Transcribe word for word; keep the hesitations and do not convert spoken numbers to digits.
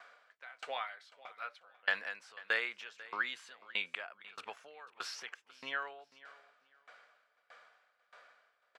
That's why I saw it. That's right. And and so they just recently got, because before it was sixteen year olds.